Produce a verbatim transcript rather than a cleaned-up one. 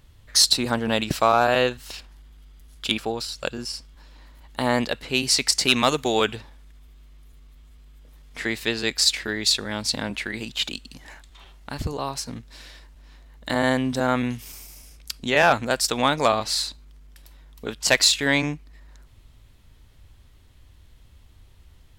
X two eighty-five, GeForce that is, and a P sixty motherboard. True physics, true surround sound, true H D. I feel awesome. And um, yeah, that's the wine glass with texturing.